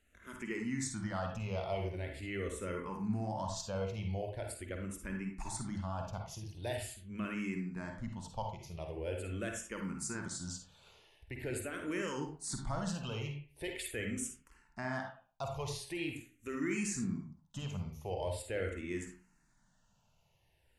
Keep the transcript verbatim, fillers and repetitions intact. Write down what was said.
have to get used to the idea over the next year or so of more austerity, more cuts to government spending, possibly higher taxes, less money in uh, people's pockets, in other words, and less government services, because that will supposedly fix things. Uh, of course, Steve, the reason given for austerity is